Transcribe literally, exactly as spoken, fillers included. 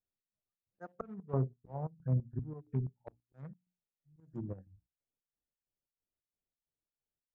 Chapman was born and grew up in Auckland, New Zealand.